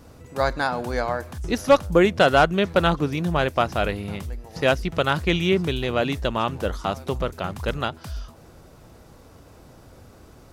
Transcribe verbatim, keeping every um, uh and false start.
Right now we are... इस वक्त बड़ी तादाद में पनाह गुज़ीन हमारे पास आ रहे हैं। सियासी पनाह के लिए मिलने वाली तमाम दरखास्तों पर काम करना